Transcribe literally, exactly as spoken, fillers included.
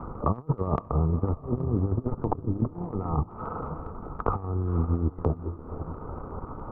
あなたは女性の女性がそこにいるような感じです。